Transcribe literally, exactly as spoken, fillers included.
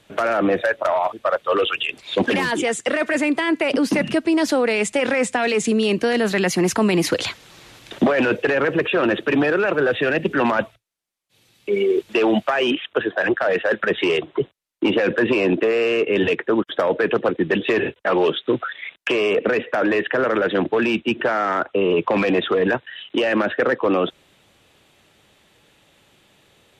para la mesa de trabajo y para todos los oyentes. Gracias. Representante, ¿usted qué opina sobre este restablecimiento de las relaciones con Venezuela? Bueno, tres reflexiones. Primero, las relaciones diplomáticas eh, de un país pues están en cabeza del presidente, y sea el presidente electo Gustavo Petro a partir del siete de agosto, que restablezca la relación política eh, con Venezuela y además que reconozca